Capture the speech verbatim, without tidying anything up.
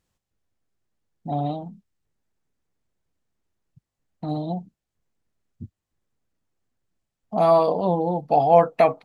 हाँ हाँ। आ, ओ, बहुत टफ